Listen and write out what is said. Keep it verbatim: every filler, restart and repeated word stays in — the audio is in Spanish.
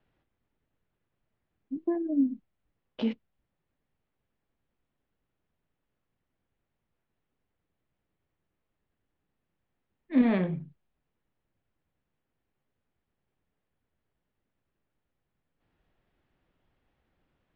Mm, ¿Qué? Mm,